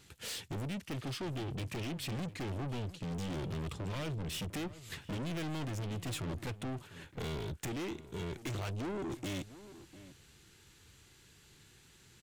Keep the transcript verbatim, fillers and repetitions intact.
Et vous dites quelque chose de, de terrible, c'est Luc Rouban qui le dit dans votre ouvrage, vous le citez, le nivellement des invités sur le plateau euh, télé euh, et radio est